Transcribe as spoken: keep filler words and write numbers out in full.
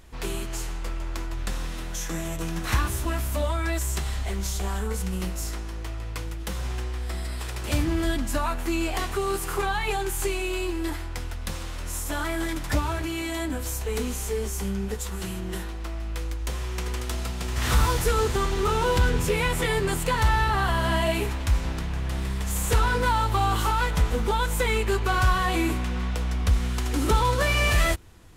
beat, treading paths where forests and shadows meet. In the dark the echoes cry unseen, silent guardian of spaces in between. Call to the moon, tears in the sky, song of a heart that won't say goodbye. Lonely